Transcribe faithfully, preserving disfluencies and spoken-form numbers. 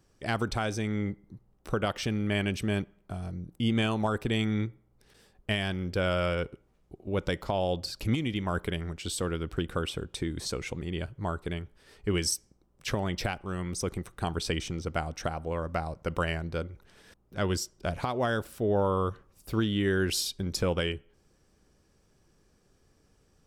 advertising, production management, um, email marketing, and uh, what they called community marketing, which is sort of the precursor to social media marketing. It was trolling chat rooms, looking for conversations about travel or about the brand. And I was at Hotwire for three years until they